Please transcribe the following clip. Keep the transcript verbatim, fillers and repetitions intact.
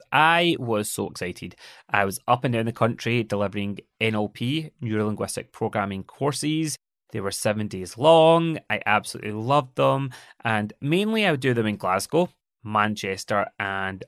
I was so excited. I was up and down the country delivering N L P, Neuro-Linguistic Programming courses. They were seven days long. I absolutely loved them. And mainly I would do them in Glasgow, Manchester and